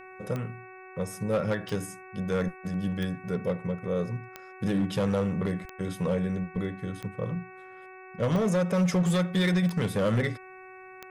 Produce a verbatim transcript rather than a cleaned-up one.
Zaten aslında herkes giderdi gibi de bakmak lazım. Bir de ülkenden bırakıyorsun, aileni bırakıyorsun falan. Ama zaten çok uzak bir yere de gitmiyorsun. Yani Amerika